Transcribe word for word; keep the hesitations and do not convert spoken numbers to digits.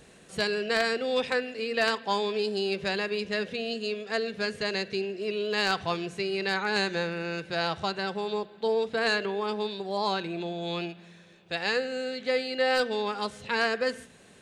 أرسلنا نوحا إلى قومه فلبث فيهم ألف سنة إلا خمسين عاما فأخذهم الطوفان وهم ظالمون فأنجيناه وأصحاب السبت